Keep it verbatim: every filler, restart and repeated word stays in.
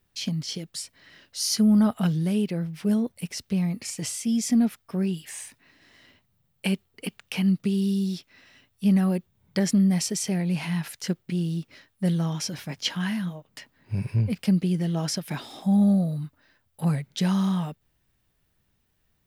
relationships, sooner or later, will experience a season of grief. It it can be, you know, it doesn't necessarily have to be the loss of a child. Mm-hmm. It can be the loss of a home or a job.